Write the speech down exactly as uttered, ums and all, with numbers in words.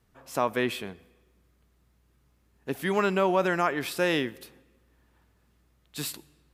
salvation. If you want to know whether or not you're saved, just